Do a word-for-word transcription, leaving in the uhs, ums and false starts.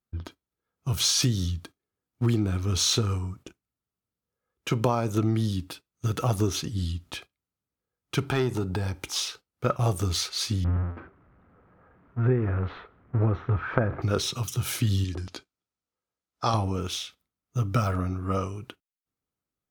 of seed we never sowed, to buy the meat that others eat, to pay the debts that others see. Theirs was the fatness of the field, ours the barren road.